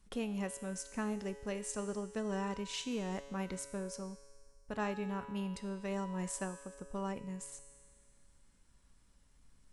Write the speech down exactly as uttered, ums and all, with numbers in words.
King has most kindly placed a little villa at Ischia at my disposal, but I do not mean to avail myself of the politeness.